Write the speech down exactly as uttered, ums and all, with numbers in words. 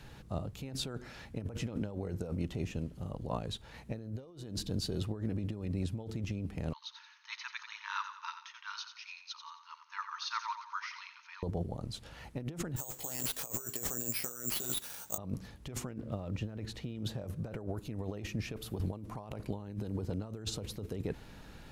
uh, cancer, and, but you don't know where the mutation uh, lies. And in those instances, we're going to be doing these multi-gene panels. They typically have about two dozen genes on them. There are several commercially available ones. And different health plans cover different insurances. Um, different uh, genetics teams have better working relationships with one product line than with another, such that they get